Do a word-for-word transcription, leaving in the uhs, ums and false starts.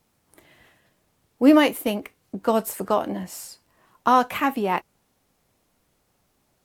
We might think God's forgotten us. Our caveat